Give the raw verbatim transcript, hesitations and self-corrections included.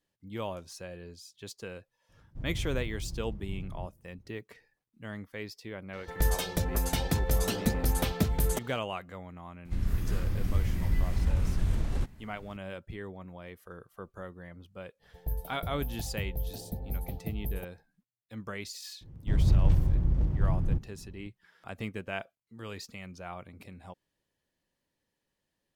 you all have said is just to make sure that you're still being authentic during phase two. I know it can probably be overwhelming. You've got a lot going on, and it's an emotional process. You might want to appear one way for, for programs, but I, I would just say, just, you know, continue to embrace yourself and your authenticity. I think that that really stands out and can help